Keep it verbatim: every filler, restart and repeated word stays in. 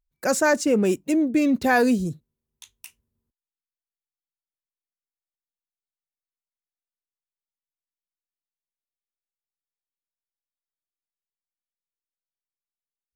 ƙasa ce mai ɗimbin tarihi.